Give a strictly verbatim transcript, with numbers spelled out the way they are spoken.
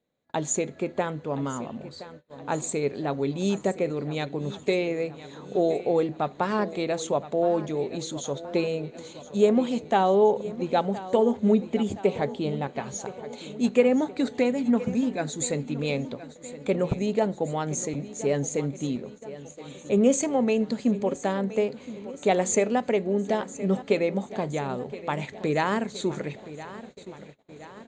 al ser que tanto amábamos, al ser la abuelita que dormía con ustedes o, o el papá que era su apoyo y su sostén. Y hemos estado, digamos, todos muy tristes aquí en la casa. Y queremos que ustedes nos digan sus sentimientos, que nos digan cómo han, se han sentido. En ese momento es importante que al hacer la pregunta nos quedemos callados para esperar sus respuestas.